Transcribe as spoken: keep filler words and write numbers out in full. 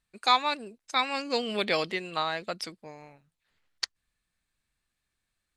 까만, 까만 동물이 어딨나 해가지고.